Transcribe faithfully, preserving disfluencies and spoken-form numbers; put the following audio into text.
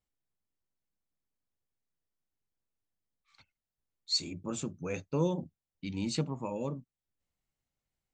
Sí, por supuesto. Inicia, por favor.